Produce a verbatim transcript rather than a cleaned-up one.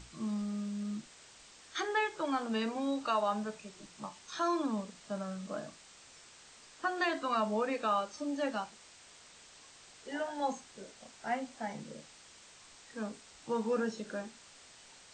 음, 한 달 동안 외모가 완벽해진 막 차은우로 변하는 거예요. 한 달 동안 머리가 천재가 일론 머스크, 아인슈타인 뭐 모르실까요?